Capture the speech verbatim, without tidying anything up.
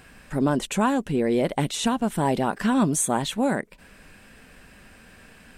per month trial period at shopify.com slash work.